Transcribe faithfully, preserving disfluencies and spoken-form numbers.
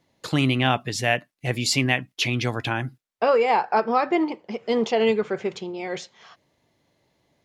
cleaning up. Is that, have you seen that change over time? Oh, yeah. Uh, well, I've been in Chattanooga for fifteen years.